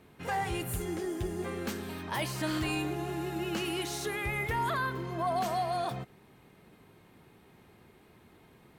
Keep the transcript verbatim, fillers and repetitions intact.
每次爱上你是让我